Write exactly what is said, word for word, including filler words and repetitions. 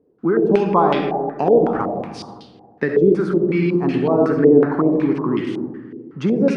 We're told by all the prophets that Jesus would be and was a man acquainted with grief. Jesus